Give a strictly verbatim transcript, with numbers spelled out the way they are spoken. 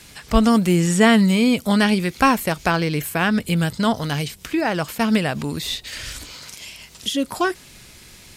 Pendant des années, on n'arrivait pas à faire parler les femmes et maintenant, on n'arrive plus à leur fermer la bouche. Je crois